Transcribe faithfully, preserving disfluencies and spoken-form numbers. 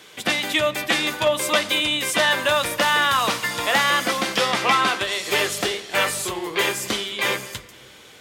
Vždyť od ty poslední jsem dostal ránu do hlavy hvězdy a souhvězdí.